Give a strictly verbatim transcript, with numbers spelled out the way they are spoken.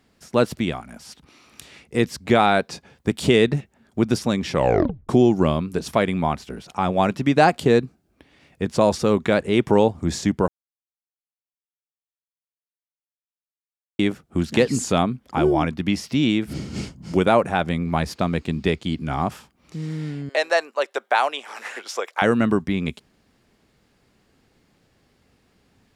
Let's be honest. It's got the kid with the slingshot, cool room that's fighting monsters. I want it to be that kid. It's also got April, who's super Steve, who's nice. Getting some. Ooh. I wanted to be Steve without having my stomach and dick eaten off. Mm. And then, like, the bounty hunters, like, I remember being a